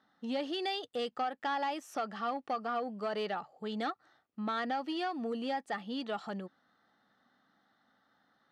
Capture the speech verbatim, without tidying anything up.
यही नै एकअर्कालाई सघाउपघाउ गरेर होइन, मानवीय मूल्य चाहिँ रहनु